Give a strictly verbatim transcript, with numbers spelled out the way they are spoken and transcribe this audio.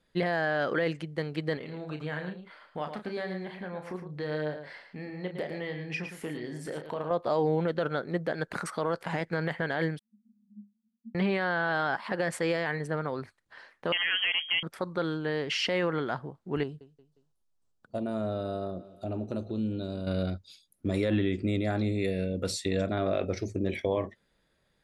لها قليل جدا جدا ان وجد يعني. واعتقد يعني ان احنا المفروض آه، نبدا ن- نشوف ال- إز- القرارات، او نقدر ن- نبدا نتخذ قرارات في حياتنا ان احنا نقلل ان هي حاجه سيئه يعني زي ما انا قلت. طب بتفضل الشاي ولا القهوه وليه؟ انا انا ممكن اكون آه، ميال للاثنين يعني، آه، بس انا بشوف ان الحوار